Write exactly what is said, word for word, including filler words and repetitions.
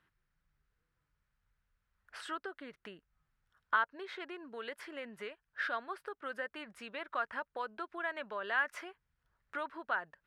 শ্রুতকীর্তি, আপনি সেদিন বলেছিলেন যে সমস্ত প্রজাতির জীবের কথা পদ্মপুরাণে বলা আছে। প্রভুপাদ।